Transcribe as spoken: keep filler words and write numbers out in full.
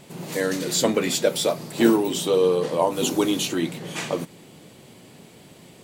hearing that somebody steps up. Heroes uh, on this winning streak of